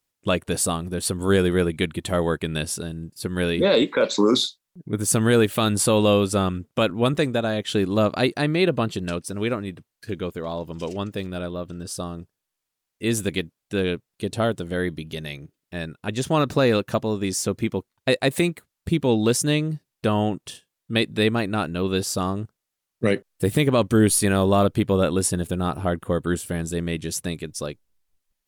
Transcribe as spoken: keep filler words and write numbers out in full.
like this song. There's some really, really good guitar work in this, and some really yeah, he cuts loose with some really fun solos. Um, but one thing that I actually love, I, I made a bunch of notes, and we don't need to go through all of them. But one thing that I love in this song is the the guitar at the very beginning, and I just want to play a couple of these so people. I, I think people listening don't may they might not know this song. Right. They think about Bruce, you know, a lot of people that listen, if they're not hardcore Bruce fans, they may just think it's like